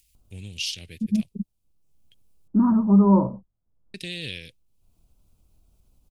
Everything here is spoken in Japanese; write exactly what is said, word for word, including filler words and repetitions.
ものを調べてた。なるほど。で